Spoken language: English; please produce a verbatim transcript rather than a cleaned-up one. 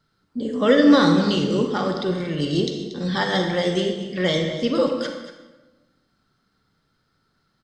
They old man knew how to read and had already read the book.